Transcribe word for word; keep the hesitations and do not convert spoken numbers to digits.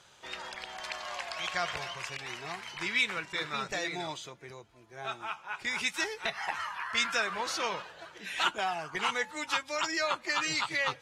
Qué capo, José Luis, ¿no? Divino el tema. Pinta divino. de mozo, pero gran... ¿Qué dijiste? ¿Pinta de mozo? No, que no me escuchen, por Dios, ¿qué dije?